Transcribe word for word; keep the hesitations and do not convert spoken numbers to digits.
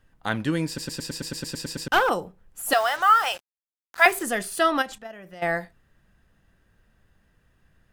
I'm doing... Oh, so am I. Prices are so much better there.